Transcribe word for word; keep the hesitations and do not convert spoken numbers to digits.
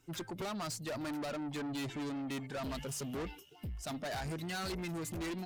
Cukup lama sejak main bareng John Jae Hyun di drama tersebut, sampai akhirnya Lee Min Ho sendiri